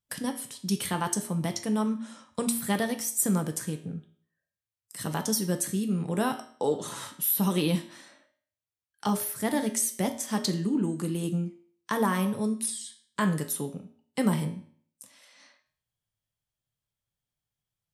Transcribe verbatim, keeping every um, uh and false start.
geknöpft, die Krawatte vom Bett genommen und Frederiks Zimmer betreten. Krawatte ist übertrieben, oder? Oh, sorry. Auf Frederiks Bett hatte Lulu gelegen, allein und angezogen. Immerhin.